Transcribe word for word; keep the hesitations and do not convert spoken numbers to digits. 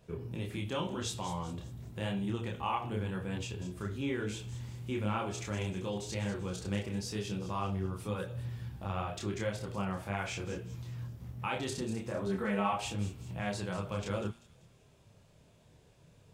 And if you don't respond, then you look at operative intervention. And for years, even I was trained, the gold standard was to make an incision at the bottom of your foot uh, to address the plantar fascia. But I just didn't think that was a great option, as did a bunch of other